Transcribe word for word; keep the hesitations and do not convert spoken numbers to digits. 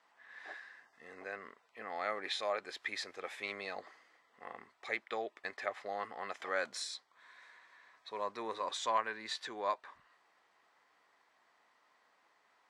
And then, you know, I already soldered this piece into the female. Um, pipe dope and Teflon on the threads. So what I'll do is I'll solder these two up.